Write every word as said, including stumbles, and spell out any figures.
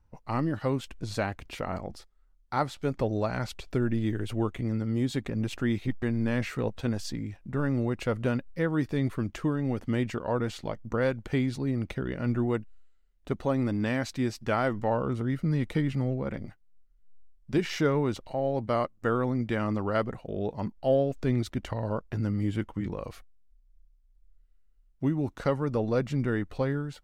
I'm your host, Zach Childs. I've spent the last thirty years working in the music industry here in Nashville, Tennessee, during which I've done everything from touring with major artists like Brad Paisley and Carrie Underwood to playing the nastiest dive bars or even the occasional wedding. This show is all about barreling down the rabbit hole on all things guitar and the music we love. We will cover the legendary players,